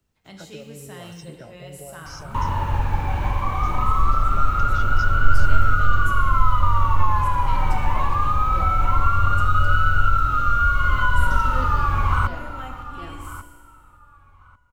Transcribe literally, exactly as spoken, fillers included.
And she was saying that her son...